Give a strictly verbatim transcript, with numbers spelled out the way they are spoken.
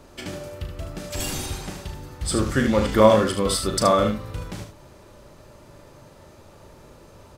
So we're pretty much goners most of the time.